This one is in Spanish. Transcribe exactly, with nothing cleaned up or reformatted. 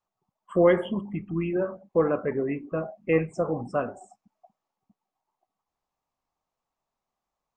Fue sustituida por la periodista Elsa González.